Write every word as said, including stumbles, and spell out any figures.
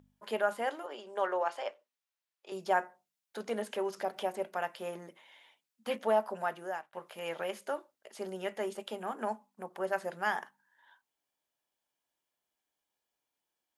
quiero hacerlo y no lo va a hacer. Y ya tú tienes que buscar qué hacer para que él te pueda como ayudar, porque de resto, si el niño te dice que no, no, no puedes hacer nada.